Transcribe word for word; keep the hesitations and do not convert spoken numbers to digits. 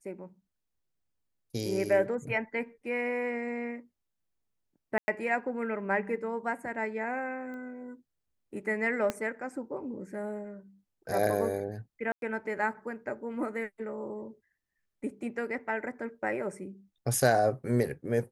Sí, pues. Y, pero Y tú sientes que para ti era como normal que todo pasara allá y tenerlo cerca, supongo. O sea, tampoco eh, creo que no te das cuenta como de lo distinto que es para el resto del país, ¿o sí? o sea, mira, me